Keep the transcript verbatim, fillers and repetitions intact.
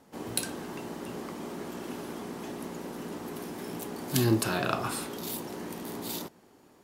And tie it off.